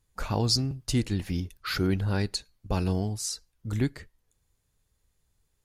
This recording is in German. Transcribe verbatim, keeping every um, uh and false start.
Kausen Titel wie "Schönheit", "Balance", "Glück".